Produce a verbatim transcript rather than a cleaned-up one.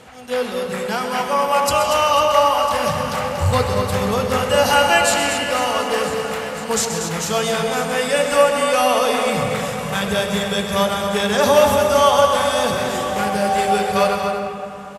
دل و دینم آقا و تو آده خدا تو رو داده همه چی داده مشکل مشای همه دنیایی مددی به کارم گره افتاده مددی به کارم